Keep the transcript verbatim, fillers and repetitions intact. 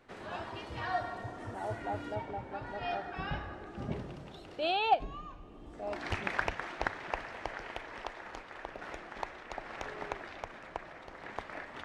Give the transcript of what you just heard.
Lauf, lauf, lauf, lauf, lauf, lauf, lauf. Steh! So.